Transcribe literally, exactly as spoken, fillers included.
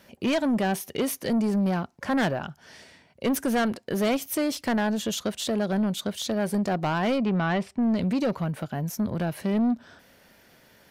Ehrengast ist in diesem Jahr Kanada. Insgesamt sechzig kanadische Schriftstellerinnen und Schriftsteller sind dabei, die meisten in Videokonferenzen oder Filmen.